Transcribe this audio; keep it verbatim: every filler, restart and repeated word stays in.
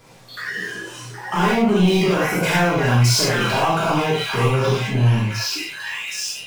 I am the leader of the caravan, said the dark-eyed, veiled Nez.